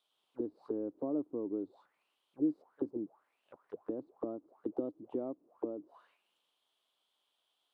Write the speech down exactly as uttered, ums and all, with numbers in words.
this uh, follow focus. This isn't the best, but it does the job. But